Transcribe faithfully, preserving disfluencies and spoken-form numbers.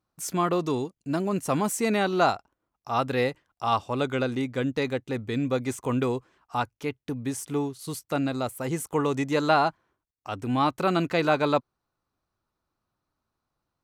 Dance ಮಾಡೋದು ನಂಗೊಂದ್ ಸಮಸ್ಯೆನೇ ಅಲ್ಲ, ಆದ್ರೆ ಆ ಹೊಲಗಳಲ್ಲಿ ಗಂಟೆಗಟ್ಲೆ ಬೆನ್ನ್ ಬಗ್ಗಿಸ್ಕೊಂಡು ಆ ಕೆಟ್ಟ್ ಬಿಸ್ಲು, ಸುಸ್ತನ್ನೆಲ್ಲ ಸಹಿಸ್ಕೊಳೋದಿದ್ಯಲ್ಲ, ಅದ್ ಮಾತ್ರ ನನ್ಕೈಲಾಗಲ್ಲ.